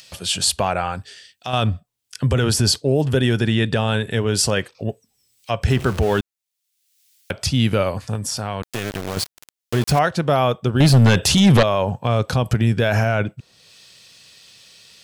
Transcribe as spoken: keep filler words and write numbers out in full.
It's just spot on. Um, but it was this old video that he had done. It was like a paperboard, a TiVo. That's how dated it was. We talked about the reason that TiVo, a company that had